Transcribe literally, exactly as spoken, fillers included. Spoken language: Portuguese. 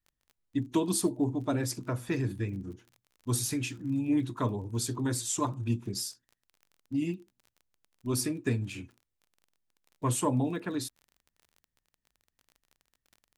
e todo o seu corpo parece que está fervendo. Você sente muito calor, você começa a suar bicas e você entende. Com a sua mão naquela